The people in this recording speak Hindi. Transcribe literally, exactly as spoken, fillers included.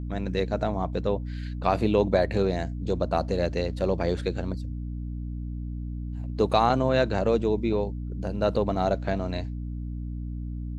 मैंने देखा था वहां पे तो काफी लोग बैठे हुए हैं जो बताते रहते हैं चलो भाई उसके घर में चलो। दुकान हो या घर हो जो भी हो, धंधा तो बना रखा है इन्होंने।